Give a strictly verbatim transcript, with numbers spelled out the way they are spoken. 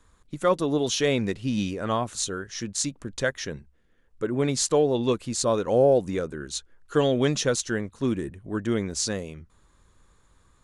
He felt a little shame that he, an officer, should seek protection, but when he stole a look he saw that all the others, Colonel Winchester included, were doing the same.